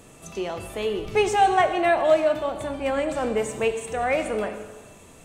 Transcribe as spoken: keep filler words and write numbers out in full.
D L C. Be sure to let me know all your thoughts and feelings on this week's stories, and let's